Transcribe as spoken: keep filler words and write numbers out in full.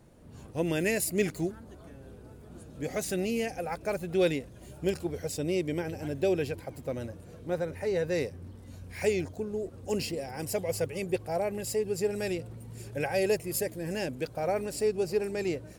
هم ناس ملكوا بحسن نية العقارات الدولية، ملكوا بحسن نية بمعنى أن الدولة جت حطتها منها. مثلا الحي هذايا حي الكل أنشئ عام سبعة وسبعين بقرار من السيد وزير المالية، العائلات اللي ساكنة هنا بقرار من السيد وزير المالية،